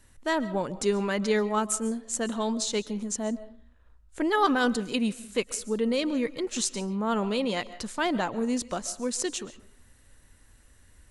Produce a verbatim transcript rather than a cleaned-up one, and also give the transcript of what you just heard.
"That won't do, my dear Watson," said Holmes, shaking his head. "For no amount of itty fix would enable your interesting monomaniac to find out where these busts were situate."